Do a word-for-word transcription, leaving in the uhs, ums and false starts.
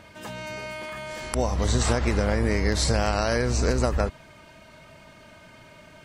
Buah, pues ez dakit oraindik, osea, ez, ez daukat.